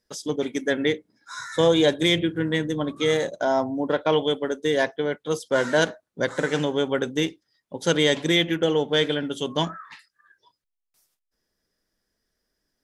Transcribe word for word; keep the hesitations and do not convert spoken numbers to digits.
లో దొరికిద్దండి. సో ఈ agri eighty twenty అనేది మనకి మూడు రకాలు ఉపయోగపడుద్ది. యాక్టివ్ వెక్టర్, స్ప్రెడర్, వెక్టర్ కింద ఉపయోగపడుద్ది. ఒకసారి ఈ అగ్రి ఎయిటీ ట్వంటీ ఉపయోగాలు ఏంటో చూద్దాం.